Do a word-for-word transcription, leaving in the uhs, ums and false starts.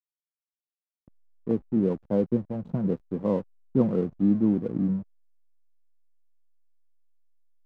这次有开电风扇的时候用耳机录的音